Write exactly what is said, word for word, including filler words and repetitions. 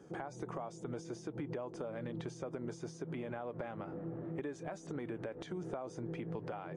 passed across the Mississippi Delta and into southern Mississippi and Alabama. It is estimated that two thousand people died.